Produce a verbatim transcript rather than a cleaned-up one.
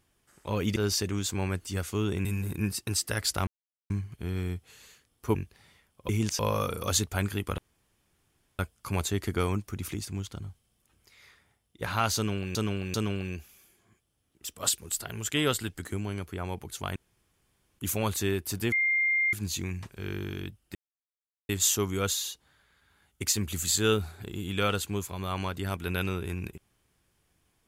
Og i det ser det ud som om, at de har fået en, en, en stærk stamme øh, på dem. Og, helt, og også et par angriber, der kommer til at kan gøre ondt på de fleste modstandere. Jeg har sådan nogle, sådan nogle, sådan nogle spørgsmålstegn, måske også lidt bekymringer på Jammerbugs vej. I forhold til, til defensiven. Øh, det, det så vi også eksemplificeret i, i lørdags mod Fremad Amager. De har blandt andet en,